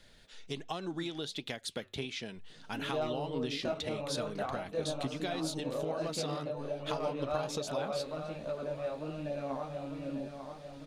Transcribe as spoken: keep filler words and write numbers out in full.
an unrealistic expectation on how long this should take selling the practice. Could you guys inform us on how long the process lasts?